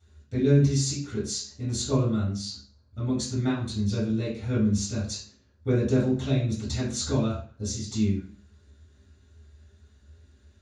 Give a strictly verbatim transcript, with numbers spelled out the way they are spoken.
They learned his secrets in the Scholarmans, amongst the mountains over Lake Hermanstedt, where the devil claims the tenth scholar as his due.